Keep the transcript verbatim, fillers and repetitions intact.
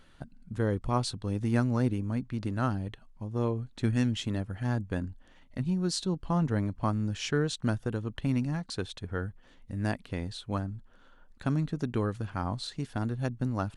Very possibly the young lady might be denied, although to him she never had been, and he was still pondering upon the surest method of obtaining access to her in that case when, coming to the door of the house, he found it had been left